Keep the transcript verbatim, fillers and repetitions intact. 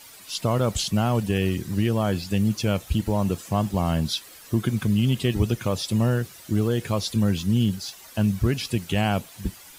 Startups nowadays realize they need to have people on the front lines who can communicate with the customer, relay customers' needs, and bridge the gap